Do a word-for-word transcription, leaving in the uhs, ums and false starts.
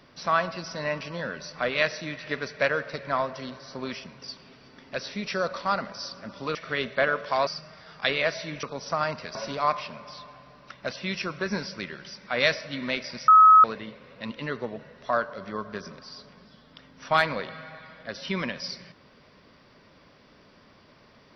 Scientists and engineers, I ask you to give us better technology solutions. As future economists and politicians create better policies, I ask you, political scientists, to see options. As future business leaders, I ask that you make sustainability an integral part of your business. Finally, as humanists,